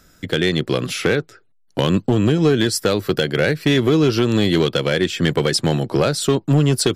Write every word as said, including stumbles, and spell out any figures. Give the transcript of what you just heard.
и колени планшет, он уныло листал фотографии, выложенные его товарищами по восьмому классу муниципального